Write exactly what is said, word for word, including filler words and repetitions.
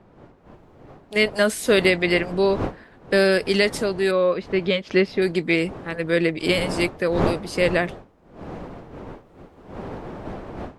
Ne, nasıl söyleyebilirim? Bu e, ilaç alıyor, işte gençleşiyor gibi. Hani böyle bir enjekte oluyor bir şeyler.